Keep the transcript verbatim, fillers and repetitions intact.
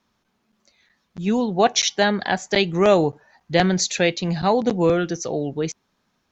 You'll watch them as they grow, demonstrating how the world is always